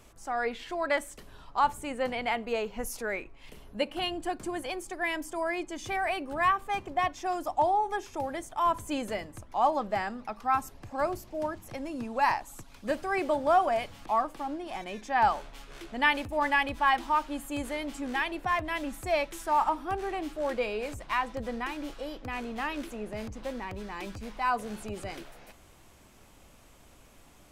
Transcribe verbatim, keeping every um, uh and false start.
sorry, shortest offseason in N B A history. The King took to his Instagram story to share a graphic that shows all the shortest off seasons, all of them across pro sports in the U S. The three below it are from the N H L. The ninety-four ninety-five hockey season to ninety-five ninety-six saw one hundred four days, as did the ninety-eight ninety-nine season to the ninety-nine two thousand season.